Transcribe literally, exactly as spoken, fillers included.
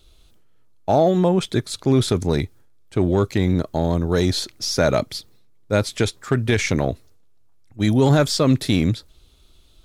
almost exclusively to working on race setups. That's just traditional. We will have some teams